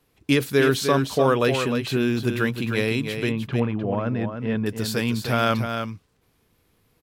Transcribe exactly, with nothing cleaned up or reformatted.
If there's, if there's some, some correlation, correlation to, to the drinking, the drinking age, age being twenty-one, and, and at the same, same time, time